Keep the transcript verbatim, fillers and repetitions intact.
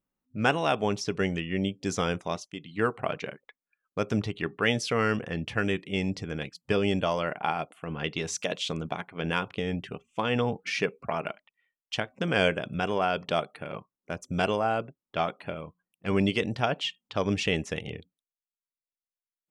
MetaLab wants to bring their unique design philosophy to your project. Let them take your brainstorm and turn it into the next billion-dollar app, from ideas sketched on the back of a napkin to a final shipped product. Check them out at metalab dot co. That's metalab dot co. And when you get in touch, tell them Shane sent you.